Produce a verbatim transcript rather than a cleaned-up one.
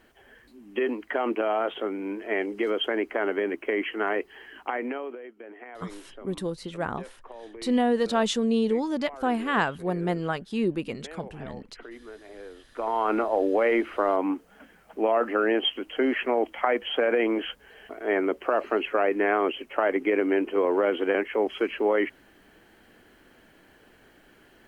didn't come to us and, and give us any kind of indication. I I know they've been having some... retorted Ralph. To know that I shall need all the depth I have when men like you begin to compliment. Treatment has gone away from larger institutional type settings, and the preference right now is to try to get them into a residential situation.